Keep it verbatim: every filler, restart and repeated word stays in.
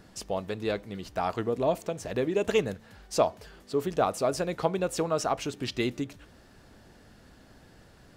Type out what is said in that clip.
spawnt. Wenn der nämlich darüber läuft, dann seid ihr wieder drinnen. So, so viel dazu. Also eine Kombination aus Abschuss bestätigt